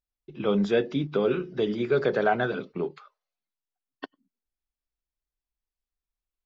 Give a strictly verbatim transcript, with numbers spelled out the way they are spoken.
L'onzè títol de lliga catalana del club.